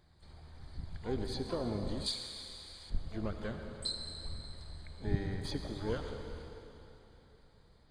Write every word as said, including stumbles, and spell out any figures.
Là, il est sept heures moins dix du matin et c'est couvert.